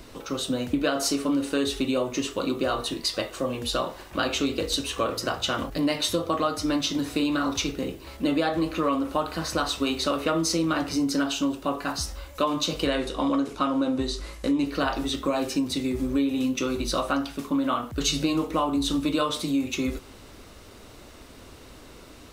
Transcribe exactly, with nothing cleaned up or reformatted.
But trust me, you'll be able to see from the first video just what you'll be able to expect from him, so make sure you get subscribed to that channel. And next up, I'd like to mention the female Chippy. Now, we had Nicola on the podcast last week, so if you haven't seen Makers International's podcast, go and check it out. I'm one of the panel members, and Nicola, it was a great interview. We really enjoyed it, so thank you for coming on. But she's been uploading some videos to YouTube.